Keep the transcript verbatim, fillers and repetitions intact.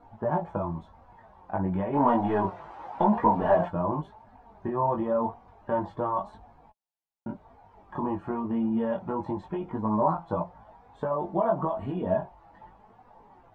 the headphones. And again, when you unplug the headphones, the audio then starts coming through the uh, built-in speakers on the laptop. So what I've got here